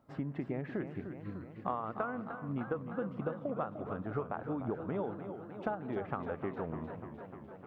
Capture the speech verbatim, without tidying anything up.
亲这件事情啊。当然，你的问题的后半部分就是说，百度有没有战略上的这种